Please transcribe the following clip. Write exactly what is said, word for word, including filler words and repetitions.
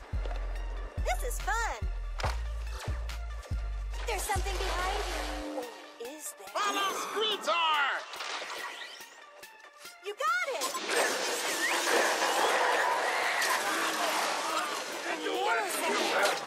This is fun. There's something behind you. Or is there? Follow Screwtar! You got it! Get away!